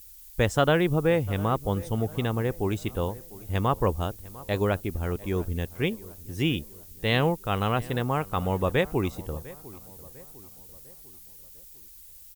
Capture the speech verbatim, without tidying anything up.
পেচাদাৰীভাৱে হেমা পঞ্চমুখী নামেৰে পৰিচিত হেমা প্ৰভাথ এগৰাকী ভাৰতীয় অভিনেত্ৰী যি তেওঁৰ কানাড়া চিনেমাৰ কামৰ বাবে পৰিচিত।